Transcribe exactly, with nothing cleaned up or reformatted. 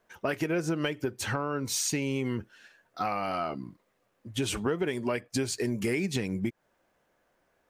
Like, it doesn't make the turn seem um, just riveting, like just engaging.